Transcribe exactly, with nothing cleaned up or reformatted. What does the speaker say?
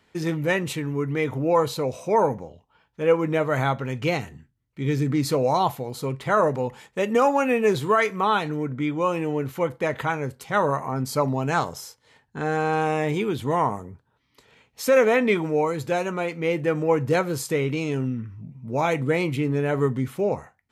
his invention would make war so horrible that it would never happen again, because it'd be so awful, so terrible, that no one in his right mind would be willing to inflict that kind of terror on someone else. Uh, he was wrong. Instead of ending wars, dynamite made them more devastating and wide-ranging than ever before.